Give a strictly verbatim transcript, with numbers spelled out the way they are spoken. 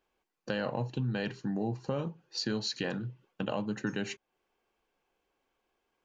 They are often made from wolf fur, seal skin, and other traditional.